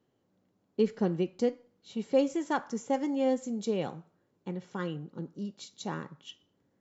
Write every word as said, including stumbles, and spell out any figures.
If convicted, she faces up to seven years in jail and a fine on each charge